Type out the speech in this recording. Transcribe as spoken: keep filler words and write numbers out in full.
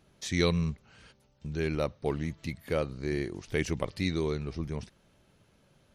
de la política de usted y su partido en los últimos tiempos?